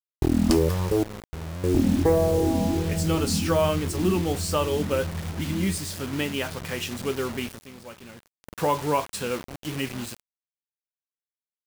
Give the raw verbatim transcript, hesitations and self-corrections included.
It's not as strong, it's a little more subtle, but you can use this for many applications, whether it be for things like, you know, prog rock to, you can even use it